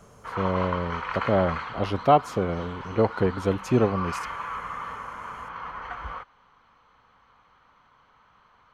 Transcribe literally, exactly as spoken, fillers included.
такая ажитация, легкая экзальтированность.